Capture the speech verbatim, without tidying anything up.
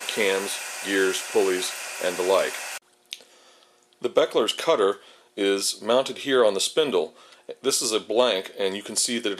cams, gears, pulleys, and the like. The Beckler's cutter is mounted here on the spindle. This is a blank, and you can see that